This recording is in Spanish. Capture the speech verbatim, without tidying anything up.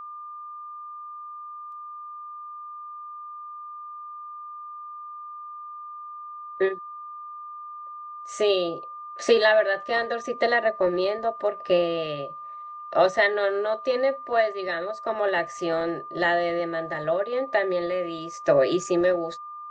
Mm, sí, sí, la verdad que Andor sí te la recomiendo porque, o sea, no, no tiene pues, digamos, como la acción, la de The Mandalorian también la he visto y sí me gusta.